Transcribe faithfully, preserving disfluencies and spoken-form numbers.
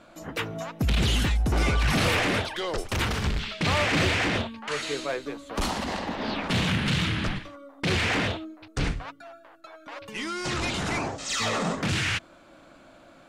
Let's go. Você vai ver só.